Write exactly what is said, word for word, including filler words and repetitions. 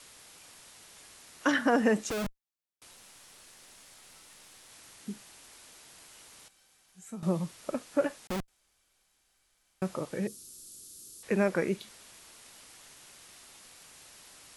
ちょそう。なんか、ええ、なんか、いき